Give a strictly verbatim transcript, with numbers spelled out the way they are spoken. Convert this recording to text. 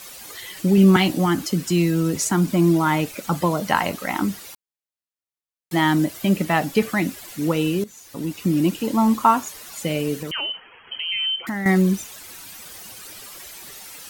we might want to do something like a bullet diagram. Them think about different ways that we communicate loan costs, say the terms,